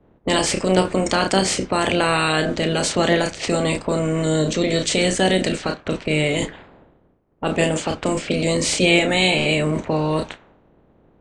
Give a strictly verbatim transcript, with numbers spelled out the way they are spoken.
Nella seconda puntata si parla della sua relazione con Giulio Cesare, del fatto che abbiano fatto un figlio insieme e un po'